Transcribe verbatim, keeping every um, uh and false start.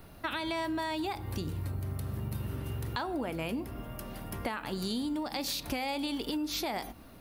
على ما يأتي. أولاً، تعيين أشكال الإنشاء.